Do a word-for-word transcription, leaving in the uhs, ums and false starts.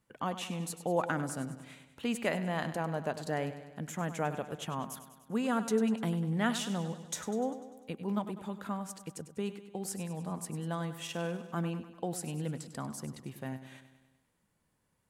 iTunes or Amazon. Please get in there and download that today and try and drive it up the charts. We are doing a national tour. It will not be podcast. It's a big all singing, all dancing live show. I mean, all singing, limited dancing, to be fair.